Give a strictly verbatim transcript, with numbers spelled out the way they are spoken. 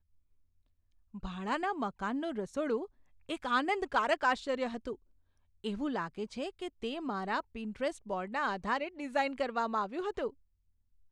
ભાડાના મકાનનું રસોડું એક આનંદકારક આશ્ચર્ય હતું. એવું લાગે છે કે તે મારા પિન્ટરસ્ટ બોર્ડના આધારે ડિઝાઈન કરવામાં આવ્યું હતું!